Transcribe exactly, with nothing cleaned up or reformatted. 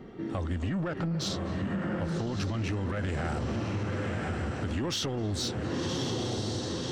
I'll give you weapons, I'll forge ones you already have. But your souls